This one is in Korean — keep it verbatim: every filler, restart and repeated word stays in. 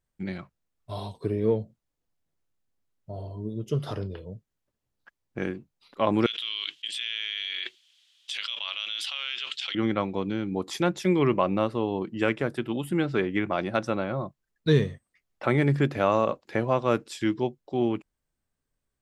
네요. 아, 그래요? 아, 이거 좀 다르네요. 네, 아무래도 이제 제가 말하는 사회적 작용이란 거는 뭐 친한 친구를 만나서 이야기할 때도 웃으면서 얘기를 많이 하잖아요. 네. 당연히 그 대화, 대화가 즐겁고